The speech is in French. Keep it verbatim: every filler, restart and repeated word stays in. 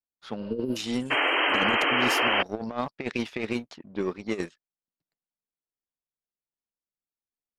Son origine d'un établissement romain périphérique de Riez.